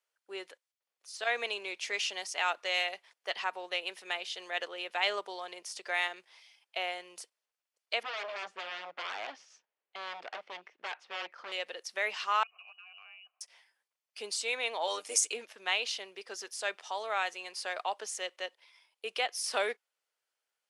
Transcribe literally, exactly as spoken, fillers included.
with so many nutritionists out there that have all their information readily available on Instagram, and everyone has their own bias, and I think that's very clear, but it's very hard consuming all of this information because it's so polarizing and so opposite that it gets so